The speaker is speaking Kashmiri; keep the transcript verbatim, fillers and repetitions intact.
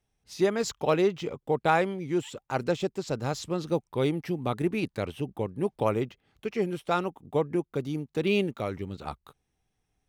C M S college, Kottayam, یُس اردہَ شیتھ تہٕ سدہَ ہَس منٛز گوٚو قٲیِم، چھُ مغربی طرزُک گۄڈٕنیُک کالج تہٕ چھُ ہندوستانُک گۄڈٕنیُک قٔدیٖم تریٖن کالجَو منٛز اکھ۔